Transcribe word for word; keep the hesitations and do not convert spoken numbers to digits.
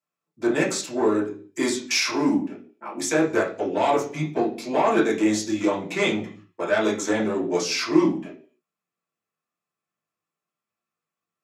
The next word is shrewd. Now, we said that a lot of people plotted against the young king, but Alexander was shrewd.